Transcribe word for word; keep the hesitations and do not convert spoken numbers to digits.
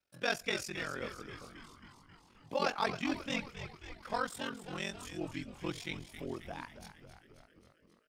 best case scenario for the Colts. But I do think Carson Wentz will be pushing for that.